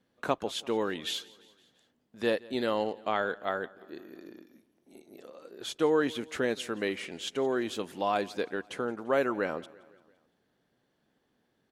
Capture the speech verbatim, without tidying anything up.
a couple stories that, you know, are, are uh, stories of transformation, stories of lives that are turned right around.